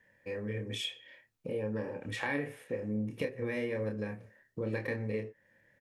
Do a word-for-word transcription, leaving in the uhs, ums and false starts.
يعني مش يعني ما- مش عارف يعني دي كانت هواية ولا ولا كان إيه؟